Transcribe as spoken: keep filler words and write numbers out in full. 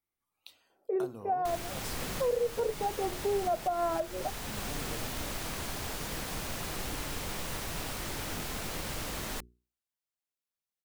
Il allora, cane ha riportato qui la palla.